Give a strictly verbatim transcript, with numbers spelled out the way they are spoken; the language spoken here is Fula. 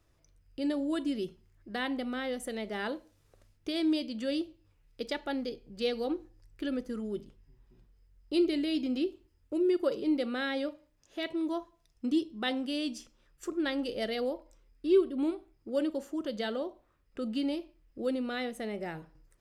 ina wodiri darnde maayo Sénégal temeɗɗe joyi e capanɗe jeegom kilométeruuji. Inde leydi ndi ummi ko inde maayo hetngo ndi bangeeji futnange e rewo iwɗi mum woni ko Fuuta Jallo to Guinée woni maayo Sénégal.